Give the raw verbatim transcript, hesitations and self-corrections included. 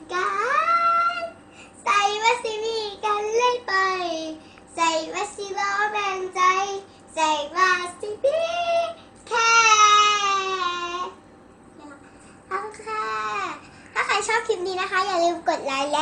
กันใส่ว่าสิมีกันเลยไปใส่ว่าสิบ่แบ่งใจใส่ว่าสิพี่แค่ขอบคุณค่ะถ้าใครชอบคลิปนี้นะคะอย่าลืมกดไลค์และ